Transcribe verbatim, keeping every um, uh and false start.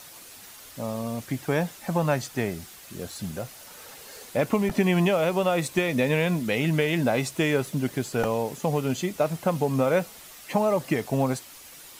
어, 빅토의 Have a Nice Day 였습니다. 애플미트님은요, Have a Nice Day, 내년에는 매일매일 나이스 데이였으면 좋겠어요. 송호준 씨, 따뜻한 봄날에 평화롭게 공원에서